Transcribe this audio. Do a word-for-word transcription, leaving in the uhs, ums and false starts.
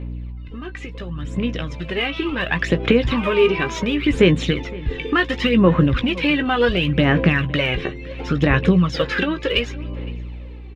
Max ziet Thomas niet als bedreiging, maar accepteert hem volledig als nieuw gezinslid. Maar de twee mogen nog niet helemaal alleen bij elkaar blijven. Zodra Thomas wat groter is,